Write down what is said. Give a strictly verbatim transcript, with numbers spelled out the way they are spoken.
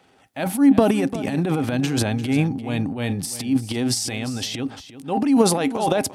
Everybody at the end of Avengers Endgame, when when Steve gives Sam the shield, nobody was like, oh, that's